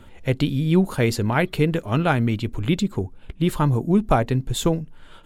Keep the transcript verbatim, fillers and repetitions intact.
at det i E U-kredse meget kendte online-medie Politico ligefrem har udpeget den person,